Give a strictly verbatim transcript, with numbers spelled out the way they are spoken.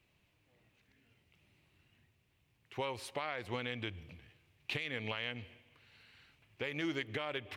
Twelve spies went into Canaan land. They knew that God had